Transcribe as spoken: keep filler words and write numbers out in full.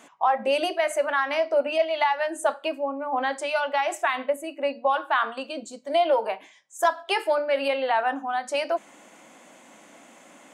और डेली पैसे बनाने हैं तो रियल इलेवन सबके फोन में होना चाहिए। और गाइस फैंटेसी क्रिक बॉल फैमिली के जितने लोग हैं सबके फोन में रियल इलेवन होना चाहिए। तो